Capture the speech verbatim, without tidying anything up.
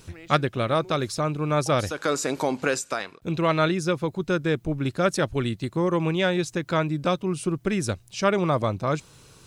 a declarat Alexandru Nazare. Într-o analiză făcută de publicația Politico, România este candidatul surpriză și are un avantaj